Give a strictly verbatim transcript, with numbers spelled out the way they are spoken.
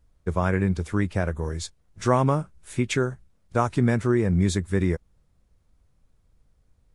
Divided into three categories: drama, feature, documentary and music video.